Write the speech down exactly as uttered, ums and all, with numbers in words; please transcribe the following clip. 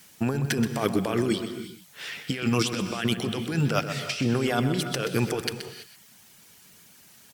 mântând paguba lui. El nu-și dă banii cu dobândă și nu ia mită împotriva